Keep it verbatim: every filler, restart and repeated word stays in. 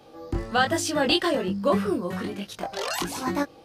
私は理科よりごふん遅れてきた。わた